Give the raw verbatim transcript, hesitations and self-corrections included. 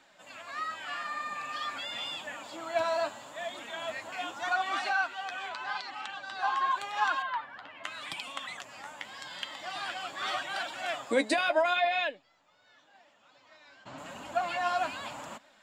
Good job, Ryan!